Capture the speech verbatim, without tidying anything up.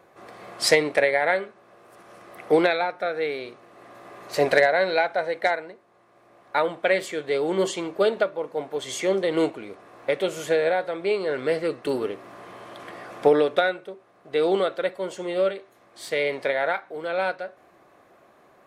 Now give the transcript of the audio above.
se entregarán una lata de se entregarán latas de carne a un precio de uno cincuenta por composición de núcleo. Esto sucederá también en el mes de octubre. Por lo tanto, de uno a tres consumidores se entregará una lata